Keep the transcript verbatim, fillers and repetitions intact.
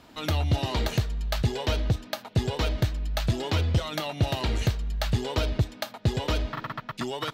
No mommy, you have it, you have it, you have it, girl, no mommy, you have it, you have it, you have it.